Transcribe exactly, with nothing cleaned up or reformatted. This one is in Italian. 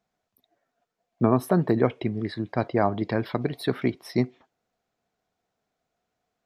Nonostante gli ottimi risultati Auditel, Fabrizio Frizzi